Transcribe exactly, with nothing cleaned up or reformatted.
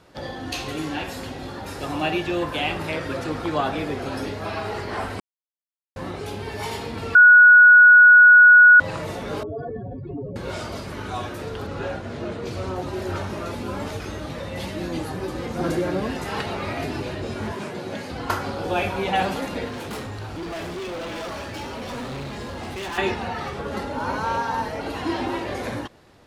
Very nice. तो हमारी जो गैंग है बच्चों की वो आगे बैठी हुई है। Right, we have Hi.